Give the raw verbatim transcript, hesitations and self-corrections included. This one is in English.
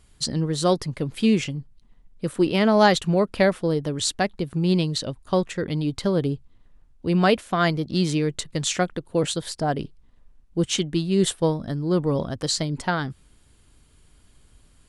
and result in confusion, if we analyzed more carefully the respective meanings of culture and utility, we might find it easier to construct a course of study, which should be useful and liberal at the same time.